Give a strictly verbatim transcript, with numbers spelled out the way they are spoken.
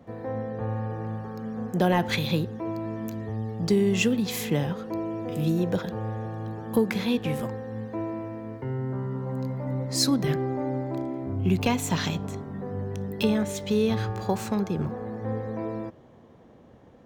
Dans la prairie, de jolies fleurs vibrent au gré du vent. Soudain, Lucas s'arrête et inspire profondément.